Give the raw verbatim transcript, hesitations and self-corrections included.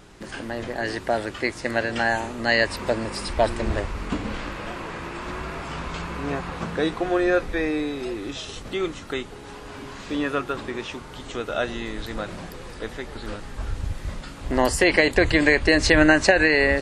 Maybe azipar picture marina naya chipar chiparte mle. Kay comunidad pe stiun kay Peñas Altas pe que quichua allí rimar. Perfecto rimar. No sé, kay to kim de tiene chimanancha de